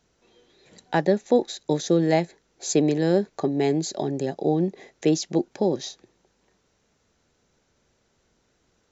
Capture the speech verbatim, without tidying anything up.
other folks also left similar comments on their own Facebook posts